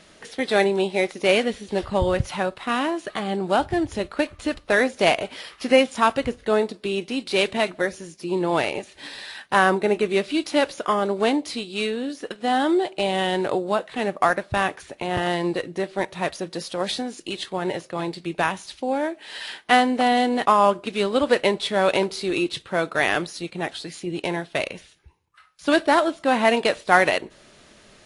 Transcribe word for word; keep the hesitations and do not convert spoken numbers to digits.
Thanks for joining me here today. This is Nicole with Topaz, and welcome to Quick Tip Thursday. Today's topic is going to be DJPEG versus denoise. I'm going to give you a few tips on when to use them and what kind of artifacts and different types of distortions each one is going to be best for. And then I'll give you a little bit intro into each program so you can actually see the interface. So with that, let's go ahead and get started.